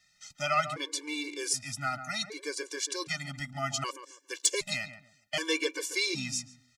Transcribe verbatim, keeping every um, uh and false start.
That argument to me is, is not great, because if they're still getting a big margin, they're taking it, and they get the fees,